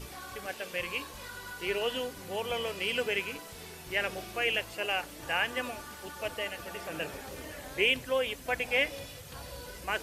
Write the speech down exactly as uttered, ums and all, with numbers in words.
మట్టం పెరిగి ఈరోజు బోర్లలో నీళ్లు పెరిగి ఇలా ముప్పై లక్షల ధాన్యము ఉత్పత్తి అయినటువంటి సందర్భం. దీంట్లో ఇప్పటికే